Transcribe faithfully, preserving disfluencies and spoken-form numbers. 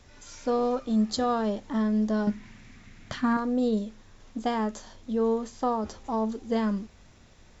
so enjoy and tell me what you thought of them.